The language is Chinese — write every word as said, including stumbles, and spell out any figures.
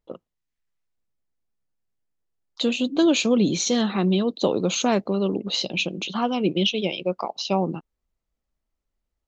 就是那个时候李现还没有走一个帅哥的路线，甚至他在里面是演一个搞笑男。